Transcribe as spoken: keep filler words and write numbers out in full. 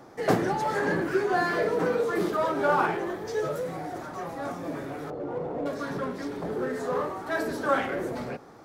Don't do that. You're a pretty strong guy. You're pretty strong too. You're pretty strong. Test the strength.